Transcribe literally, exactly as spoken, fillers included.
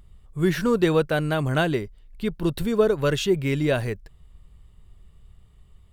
विष्णू देवतांना म्हणाले की पृथ्वीवर वर्षे गेली आहेत.